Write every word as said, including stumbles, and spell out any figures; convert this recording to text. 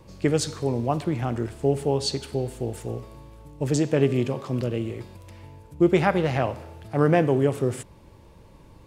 give us a call on one three hundred, four four six four four four or visit betterview dot com dot A U. We'll be happy to help. And remember, we offer a